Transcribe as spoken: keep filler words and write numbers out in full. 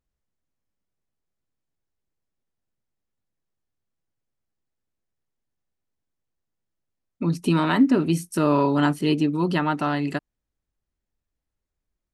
Ultimamente ho visto una serie T V chiamata Il